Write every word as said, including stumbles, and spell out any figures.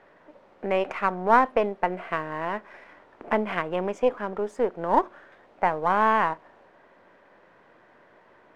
ในคำว่าเป็นปัญหาปัญหายังไม่ใช่ความรู้สึกเนาะแต่ว่า